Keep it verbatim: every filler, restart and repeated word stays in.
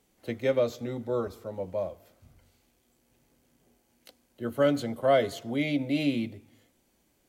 to give us new birth from above. Dear friends in Christ, we need